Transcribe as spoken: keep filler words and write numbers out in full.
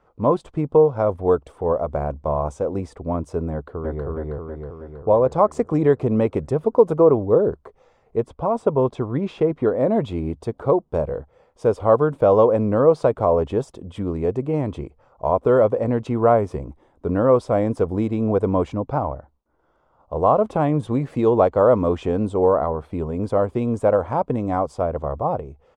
Most people have worked for a bad boss at least once in their career. While a toxic leader can make it difficult to go to work, it's possible to reshape your energy to cope better, says Harvard fellow and neuropsychologist Julia DeGangi, author of Energy Rising, The Neuroscience of Leading with Emotional Power. A lot of times we feel like our emotions or our feelings are things that are happening outside of our body,